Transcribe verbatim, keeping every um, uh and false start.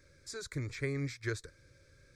This can change just